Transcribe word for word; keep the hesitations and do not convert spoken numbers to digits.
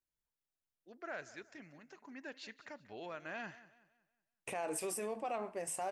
O Brasil tem muita comida típica boa, né? Cara, se você for parar pra pensar,